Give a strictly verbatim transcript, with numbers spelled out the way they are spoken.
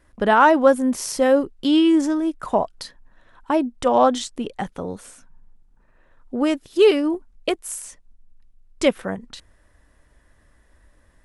But I wasn't so easily caught. I dodged the Ethels. With you, it's different.